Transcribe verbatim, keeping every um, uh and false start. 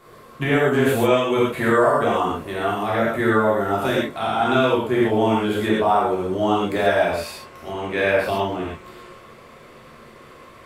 Do you ever just weld with pure argon? You know, I got pure argon. I think, I know people want to just get by with one gas, one gas only.